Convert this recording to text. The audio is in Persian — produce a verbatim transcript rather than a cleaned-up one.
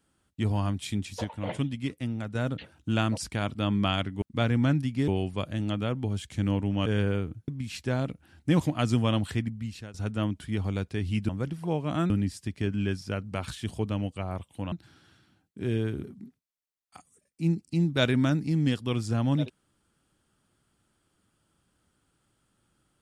یهو همچین چیزی کنم، چون دیگه انقدر لمس کردم مرگ برای من دیگه و انقدر باهاش کنار اومد بیشتر نمیخوام از اونورم خیلی بیش از حدم توی حالت هیدم، ولی واقعا نیسته که لذت بخشی خودم رو غرق کنم. این این برای من این مقدار زمانی